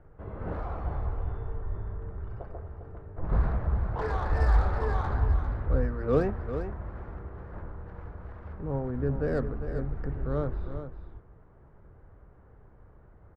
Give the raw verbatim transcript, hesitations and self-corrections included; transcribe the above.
Wait, really? Really? No, we did there, but good for us.